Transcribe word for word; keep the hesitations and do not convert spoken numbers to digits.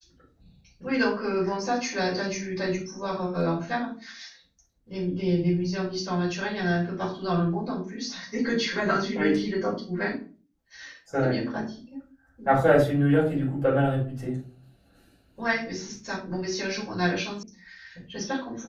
Oui, donc euh, bon, ça, tu l'as, t'as dû, t'as dû pouvoir euh, en faire. Les, les, les muséums d'histoire naturelle, il y en a un peu partout dans le monde en plus. Dès que tu vas dans une Oui, ville, t'en trouves un. c'est C'est bien vrai. pratique. Après, la suite de New York est du coup pas mal réputée. Ouais, mais c'est ça. Bon, mais si un jour on a la chance, j'espère qu'on